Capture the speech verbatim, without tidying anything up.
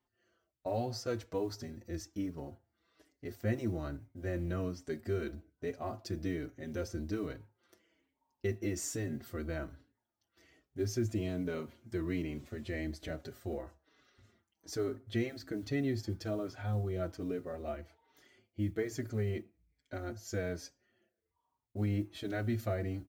All such boasting is evil. If anyone then knows the good they ought to do and doesn't do it, it is sin for them. This is the end of the reading for James chapter four. So James continues to tell us how we ought to live our life. He basically uh, says we should not be fighting